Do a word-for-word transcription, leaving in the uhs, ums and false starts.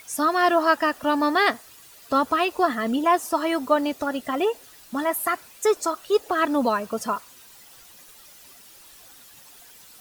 समारोहका क्रममा तपाईँको हामीलाई सहयोग गर्ने तरिकाले मलाई साँच्चै चकित पार्नु भएको छ।